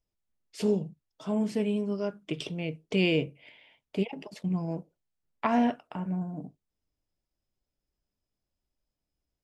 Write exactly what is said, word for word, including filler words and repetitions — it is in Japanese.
そう、カウンセリングがあって決めて、で、やっぱその、ああの